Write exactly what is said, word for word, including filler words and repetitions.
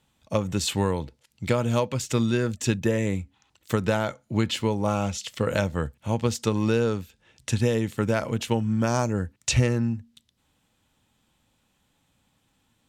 of this world. God, help us to live today for that which will last forever. Help us to live today for that which will matter ten